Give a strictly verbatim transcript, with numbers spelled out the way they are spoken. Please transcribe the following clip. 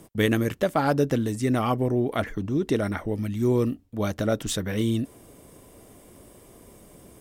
بينما ارتفع عدد الذين عبروا الحدود إلى نحو مليون وثلاثة وسبعين